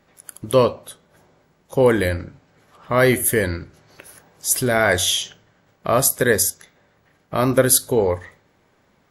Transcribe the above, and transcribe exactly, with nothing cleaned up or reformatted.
دوت كولن هايفن سلاش أسترسك أندرسكور